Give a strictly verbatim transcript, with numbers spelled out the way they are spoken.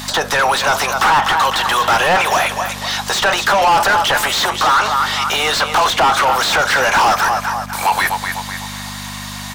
There was nothing practical to do about it anyway. The study co-author, Jeffrey Supran, is a postdoctoral researcher at Harvard. What we've